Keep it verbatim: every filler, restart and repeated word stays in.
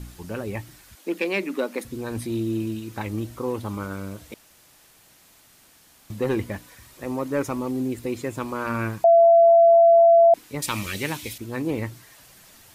udahlah ya. Ini kayaknya juga castingan si Time Micro sama model ya, Time Model sama Mini Station sama ya sama aja lah castingannya ya.